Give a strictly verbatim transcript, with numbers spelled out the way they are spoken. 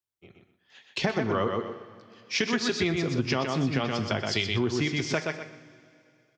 Kevin wrote, should recipients of the Johnson and Johnson vaccine who received a second